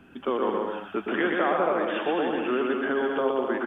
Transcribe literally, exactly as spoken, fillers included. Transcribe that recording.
იმიტომ რომ დღეს არ არის ხო იმ ძველი ფეოდალური